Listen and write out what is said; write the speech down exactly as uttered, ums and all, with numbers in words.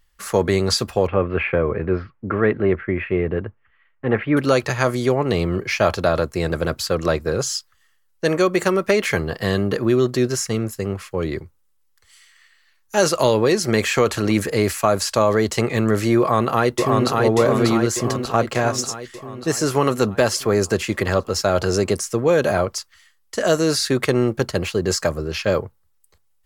for being a supporter of the show. It is greatly appreciated. And if you would like to have your name shouted out at the end of an episode like this, then go become a patron, and we will do the same thing for you. As always, make sure to leave a five-star rating and review on iTunes on or iTunes, wherever you listen to podcasts. iTunes, this is one of the best ways that you can help us out, as it gets the word out to others who can potentially discover the show.